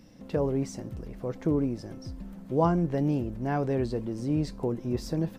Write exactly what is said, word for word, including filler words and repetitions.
till recently for two reasons. One, the need. Now there is a disease called eosinophil